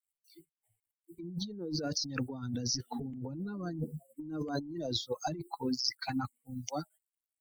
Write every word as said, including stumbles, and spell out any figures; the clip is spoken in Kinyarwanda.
Imbyino za Kinyarwanda zikundwa na ba nyirazo ariko zikanakundwa